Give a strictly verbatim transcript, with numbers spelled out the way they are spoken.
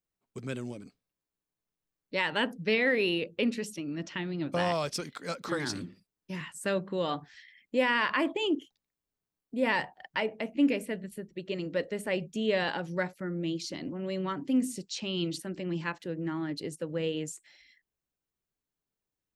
with men and women. Yeah, that's very interesting, the timing of that. Oh, it's uh, crazy. Um, yeah, so cool. Yeah, I think, yeah, I, I think I said this at the beginning, but this idea of reformation, when we want things to change, something we have to acknowledge is the ways